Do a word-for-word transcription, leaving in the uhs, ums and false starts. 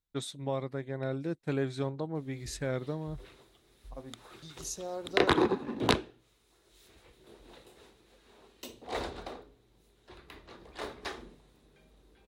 Biliyorsun bu arada genelde televizyonda mı bilgisayarda mı? Abi bilgisayarda